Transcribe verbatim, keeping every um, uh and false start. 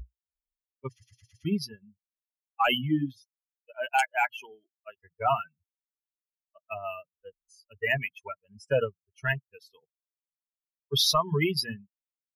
But for some reason, I used an actual, like a gun, uh, that's a damage weapon instead of the tranq pistol. For some reason,